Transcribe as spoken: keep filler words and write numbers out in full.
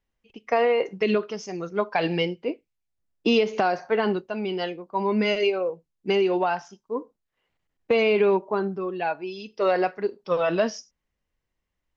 crítica de, de lo que hacemos localmente y estaba esperando también algo como medio, medio básico, pero cuando la vi, toda la, pro- todas las